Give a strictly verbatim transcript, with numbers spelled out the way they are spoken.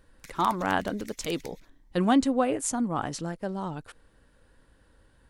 comrade under the table, and went away at sunrise like a lark.